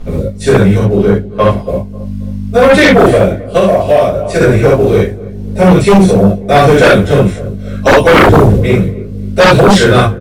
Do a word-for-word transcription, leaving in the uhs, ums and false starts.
那么现在尼克部队合法化。那么这部分合法化的现在尼克部队，他们听从纳粹占领政府和国民政府命令，但同时呢，